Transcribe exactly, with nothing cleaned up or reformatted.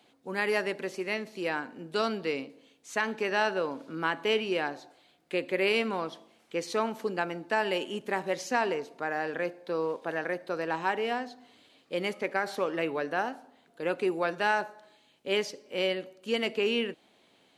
un área de presidencia donde se han quedado materias que creemos que son fundamentales y transversales para el resto, para el resto de las áreas, en este caso la igualdad. Creo que igualdad es el, tiene que ir